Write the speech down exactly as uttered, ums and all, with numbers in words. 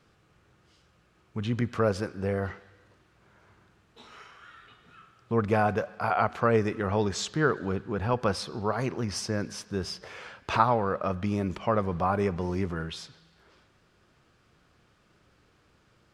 Would you be present there? Lord God, I, I pray that your Holy Spirit would, would help us rightly sense this power of being part of a body of believers.